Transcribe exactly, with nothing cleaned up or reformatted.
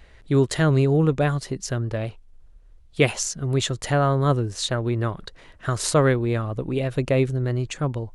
You will tell me all about it some day. Yes, and we shall tell our mothers, shall we not, how sorry we are that we ever gave them any trouble.